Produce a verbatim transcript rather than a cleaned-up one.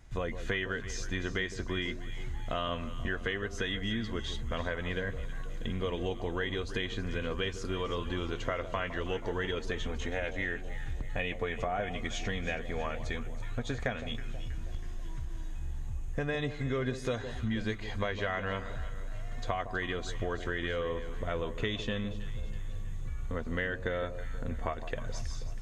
like favorites. These are basically um, your favorites that you've used, which I don't have any there. You can go to local radio stations, and it'll basically what it'll do is it'll try to find your local radio station, which you have here, ninety-eight point five, and you can stream that if you wanted to, which is kind of neat. And then you can go just to music by genre, talk radio, sports radio by location, North America, and podcasts.